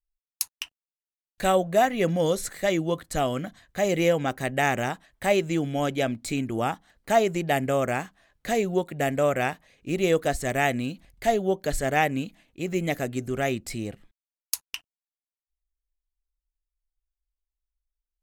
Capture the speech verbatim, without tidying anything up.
Kaw gari mos ka iwuok town, ka irieyo Makadara, ka idhi Umoja Mtindwa, ka idhi Dandora, ka iwuok Dandora, irieyo Kasarani, ka iwuok Kasarani, idhi nyaka Githurai Tir.